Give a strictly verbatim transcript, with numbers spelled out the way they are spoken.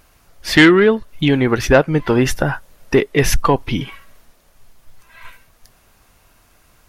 Cyril y Universidad Metodista de Skopie.